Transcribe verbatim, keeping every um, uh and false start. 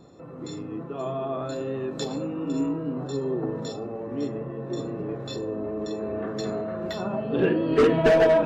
বিদায় বন্ধু মনে রেখো।